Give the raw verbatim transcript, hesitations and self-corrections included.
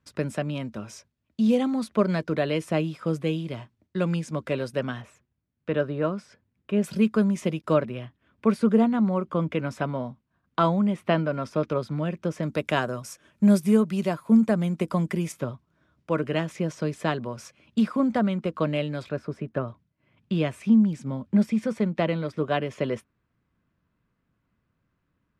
pensamientos, y éramos por naturaleza hijos de ira, lo mismo que los demás. Pero Dios, que es rico en misericordia, por su gran amor con que nos amó, aun estando nosotros muertos en pecados, nos dio vida juntamente con Cristo. Por gracia sois salvos, y juntamente con Él nos resucitó. Y asimismo nos hizo sentar en los lugares celestiales